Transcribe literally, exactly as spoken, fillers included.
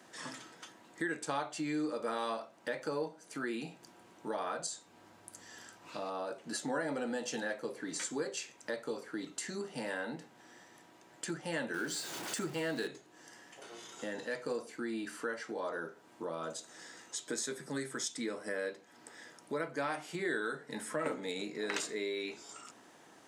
Here to talk to you about Echo three rods. Uh, this morning I'm going to mention Echo three switch, Echo three two-hand, two-handers, two-handed, and Echo three freshwater rods, specifically for steelhead. What I've got here in front of me is a